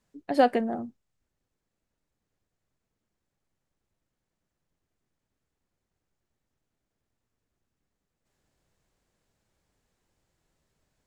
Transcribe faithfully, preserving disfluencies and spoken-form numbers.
O sea que no.